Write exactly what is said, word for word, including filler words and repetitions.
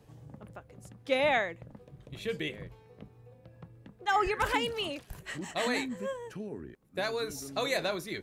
I'm fucking scared. You should be. No, you're behind me. Oh wait. Victoria. That was. Oh yeah, that was you.